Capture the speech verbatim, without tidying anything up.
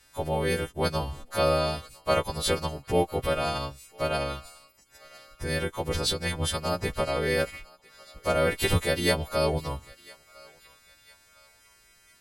como ver, bueno, cada, para conocernos un poco, para, para tener conversaciones emocionantes, para ver, para ver qué es lo que haríamos cada uno.